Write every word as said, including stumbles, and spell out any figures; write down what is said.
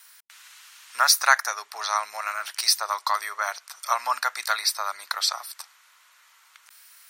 No es tracta d'oposar el món anarquista del codi obert al món capitalista de Microsoft.